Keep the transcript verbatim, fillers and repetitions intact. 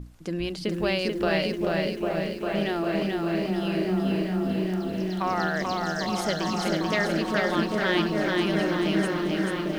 diminutive way, but, but, but, but you know, you know, you, you, you are, you said that you've been in therapy for a long time,